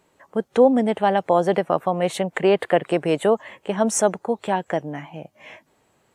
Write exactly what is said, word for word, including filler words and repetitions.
वो दो मिनट वाला पॉजिटिव अफर्मेशन क्रिएट करके भेजो कि हम सबको क्या करना है।